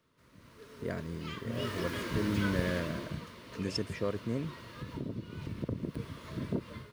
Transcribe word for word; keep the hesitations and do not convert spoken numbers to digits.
يعني هو الفيلم نزل في شهر اتنين